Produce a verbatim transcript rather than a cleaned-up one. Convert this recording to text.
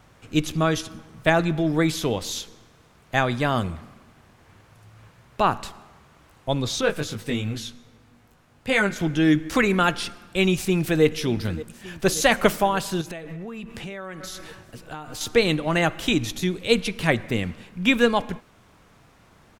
its most valuable resource, our young. But on the surface of things, parents will do pretty much anything for their children. The sacrifices that we parents uh, spend on our kids to educate them, give them opportunities